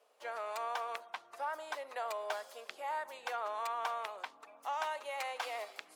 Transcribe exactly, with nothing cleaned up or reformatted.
For me to know I can carry on. Oh yeah, yeah.